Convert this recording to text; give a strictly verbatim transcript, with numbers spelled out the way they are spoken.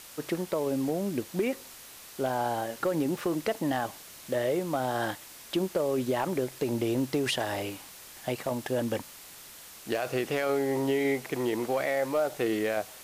của chúng tôi muốn được biết là có những phương cách nào để mà chúng tôi giảm được tiền điện tiêu xài hay không thưa anh Bình? Dạ thì theo như kinh nghiệm của em á, thì